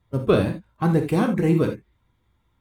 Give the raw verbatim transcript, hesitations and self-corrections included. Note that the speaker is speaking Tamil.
அப்ப அந்த கேப் டிரைவர்